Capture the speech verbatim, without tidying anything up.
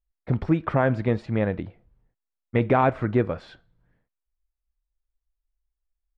complete crimes against humanity. May God forgive us.